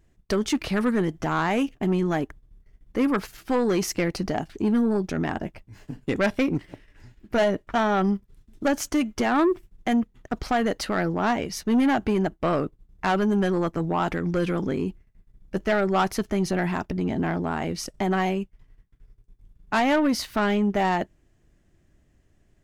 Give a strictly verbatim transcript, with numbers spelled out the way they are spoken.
don't you care we're going to die? I mean, like, they were fully scared to death, even a little dramatic, right? But um, let's dig down and apply that to our lives. We may not be in the boat, out in the middle of the water, literally, but there are lots of things that are happening in our lives. And I, I always find that